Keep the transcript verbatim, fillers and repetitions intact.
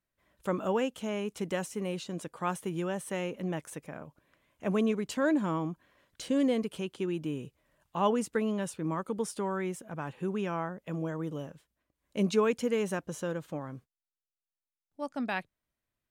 from O A K to destinations across the U S A and Mexico. And when you return home, tune in to K Q E D, always bringing us remarkable stories about who we are and where we live. Enjoy today's episode of Forum. Welcome back.